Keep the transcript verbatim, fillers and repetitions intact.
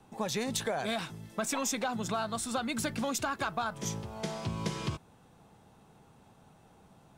Com a gente, cara? É, mas se não chegarmos lá, nossos amigos é que vão estar acabados.